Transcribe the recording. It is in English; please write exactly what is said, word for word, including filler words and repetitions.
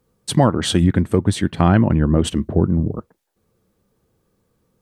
smarter so you can focus your time on your most important work.